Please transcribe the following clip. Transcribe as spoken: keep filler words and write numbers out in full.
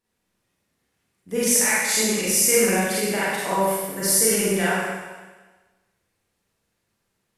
This action is similar to that of the cylinder.